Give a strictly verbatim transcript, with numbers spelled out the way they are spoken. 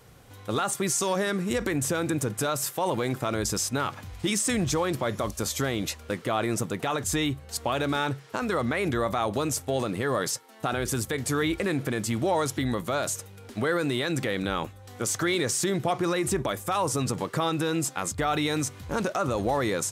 The last we saw him, he had been turned into dust following Thanos' snap. He's soon joined by Doctor Strange, the Guardians of the Galaxy, Spider-Man, and the remainder of our once-fallen heroes. Thanos' victory in Infinity War has been reversed. We're in the endgame now. The screen is soon populated by thousands of Wakandans, Asgardians, and other warriors.